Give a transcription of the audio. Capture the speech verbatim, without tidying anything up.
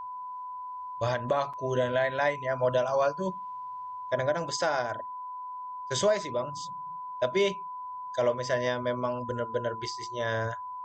bahan baku dan lain-lain ya, modal awal tuh kadang-kadang besar. Sesuai sih Bang. Tapi kalau misalnya memang benar-benar bisnisnya